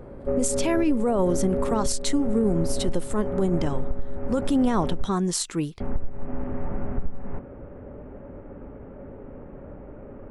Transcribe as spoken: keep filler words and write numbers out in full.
Miss Terry rose and crossed two rooms to the front window, looking out upon the street.